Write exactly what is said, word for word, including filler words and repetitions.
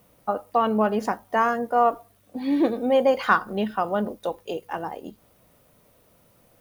เอ่อ ตอนบริษัทจ้างก็ ไม่ได้ถามนี่คะว่า หนูจบเอกอะไร